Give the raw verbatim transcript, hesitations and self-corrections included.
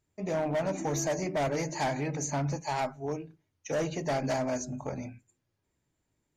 به عنوان فرصتی برای تغییر به سمت تحول، جایی که دنده عوض میکنیم